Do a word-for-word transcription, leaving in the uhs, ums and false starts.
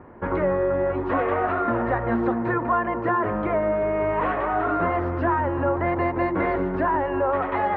Yeah, yeah. 짠 녀석들과는 다르게 내 스타일로 내 내 내 내 스타일로